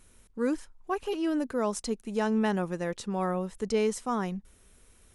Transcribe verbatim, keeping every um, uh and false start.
Ruth, why can't you and the girls take the young men over there tomorrow if the day is fine?